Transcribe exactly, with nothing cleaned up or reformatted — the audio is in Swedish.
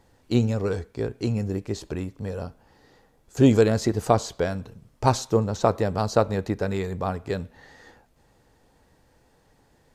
Ingen röker, ingen dricker sprit mera. Flygvärdinnan sitter fastspänd. Pastorn satt, han satt ner och tittade ner i marken.